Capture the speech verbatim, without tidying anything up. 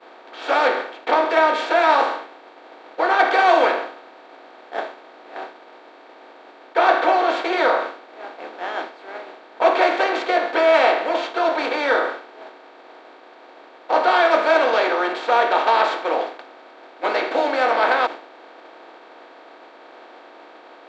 So, come down south. We're not going. Yeah. Yeah. God called us here. Yeah, amen. That's right. Okay, things get bad. We'll still be here. I'll die on a ventilator inside the hospital when they pull me out of my house.